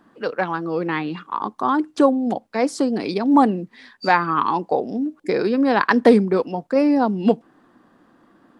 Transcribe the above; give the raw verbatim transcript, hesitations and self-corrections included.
được rằng là người này họ có chung một cái suy nghĩ giống mình, và họ cũng kiểu giống như là anh tìm được một cái mục